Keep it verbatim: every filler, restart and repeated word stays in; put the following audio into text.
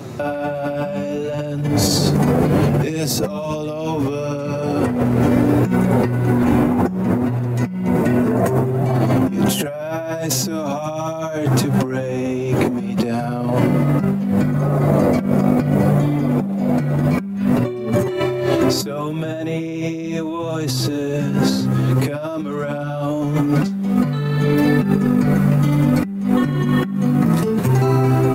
Silence is all over. You try so hard to break me down. So many voices come around.